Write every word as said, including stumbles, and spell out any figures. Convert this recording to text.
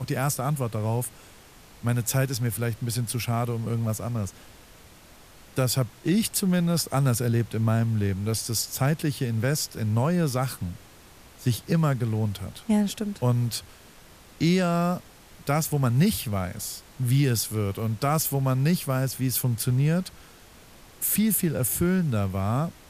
Und die erste Antwort darauf, meine Zeit ist mir vielleicht ein bisschen zu schade um irgendwas anderes. Das habe ich zumindest anders erlebt in meinem Leben, dass das zeitliche Invest in neue Sachen sich immer gelohnt hat. Ja, das stimmt. Und eher das, wo man nicht weiß, wie es wird und das, wo man nicht weiß, wie es funktioniert, viel, viel erfüllender war,